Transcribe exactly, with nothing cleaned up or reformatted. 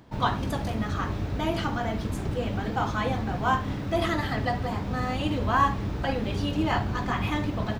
ก่อนที่จะเป็นนะคะได้ทำอะไรผิดสังเกตมาหรือเปล่าคะอย่างแบบว่าได้ทานอาหารแปลกๆไหมหรือว่าไปอยู่ในที่ที่แบบอากาศแห้งผิดปกติ